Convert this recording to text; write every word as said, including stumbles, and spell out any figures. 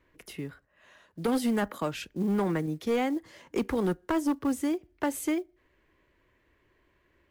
lecture, dans une approche non manichéenne et pour ne pas opposer passé